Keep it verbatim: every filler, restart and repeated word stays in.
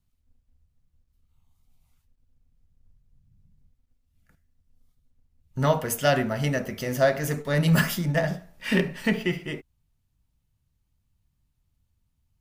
No, pues claro, imagínate, quién sabe qué se pueden imaginar.